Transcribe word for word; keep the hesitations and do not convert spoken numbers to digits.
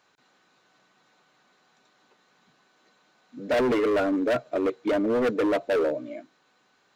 Dall'Irlanda alle pianure della Polonia.